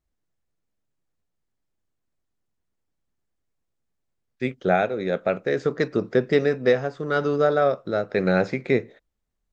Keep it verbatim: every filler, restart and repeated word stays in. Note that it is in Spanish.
Sí, claro, y aparte de eso que tú te tienes, dejas una duda la, la tenaz y que